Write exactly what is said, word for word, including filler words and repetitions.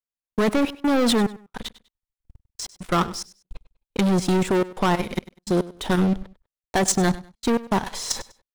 Whether he knows or not, said Frost, in his usual quiet and resolute tone, that's nothing to do with us.